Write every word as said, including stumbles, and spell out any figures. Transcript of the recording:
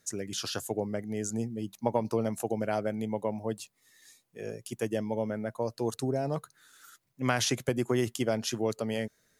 is sose fogom megnézni, így magamtól nem fogom rávenni magam, hogy kitegyem magam ennek a tortúrának. Másik pedig, hogy egy kíváncsi voltam ilyen